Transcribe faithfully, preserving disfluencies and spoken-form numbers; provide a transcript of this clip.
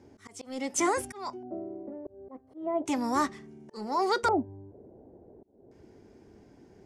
始めるチャンスかも。ラッキーアイテムは羽毛布団。